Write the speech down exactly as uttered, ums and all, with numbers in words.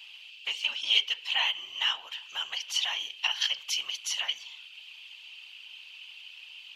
Beth yw hyd y pren nawr mewn metrau a chentimetrau?